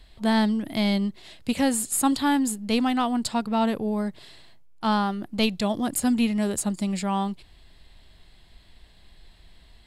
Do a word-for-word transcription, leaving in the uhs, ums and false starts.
them, and because sometimes they might not want to talk about it, or um, they don't want somebody to know that something's wrong.